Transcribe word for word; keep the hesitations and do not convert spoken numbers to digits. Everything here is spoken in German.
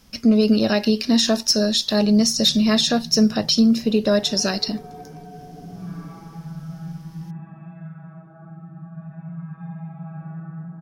hegten wegen ihrer Gegnerschaft zur stalinistischen Herrschaft Sympathien für die deutsche Seite.